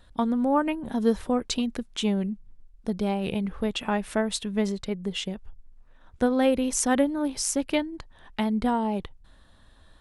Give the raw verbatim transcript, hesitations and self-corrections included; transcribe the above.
On the morning of the fourteenth of June, the day in which I first visited the ship, the lady suddenly sickened and died.